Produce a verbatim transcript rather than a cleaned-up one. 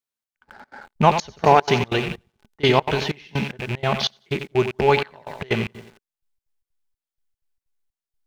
Not surprisingly, the opposition had announced it would boycott them.